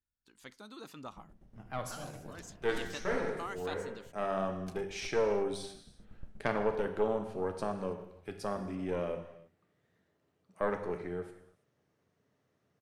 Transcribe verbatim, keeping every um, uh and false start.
Fait que c'est un dos de film d'horreur. Outside. There's a trailer for it um, that shows kind of what they're going for. It's on the it's on the uh, article here.